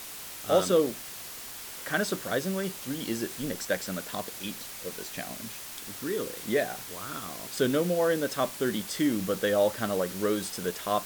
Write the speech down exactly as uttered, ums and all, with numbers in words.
Um, also, kind of surprisingly, three Izzet Phoenix decks in the top eight of this challenge. Really? Yeah. Wow. So no more in the top thirty-two, but they all kind of like rose to the top